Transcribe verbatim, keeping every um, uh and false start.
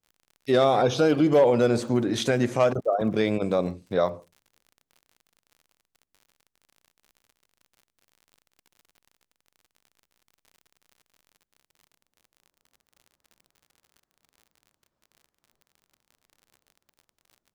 Ja, schnell rüber und dann ist gut. Schnell die Fahrräder einbringen und dann, ja.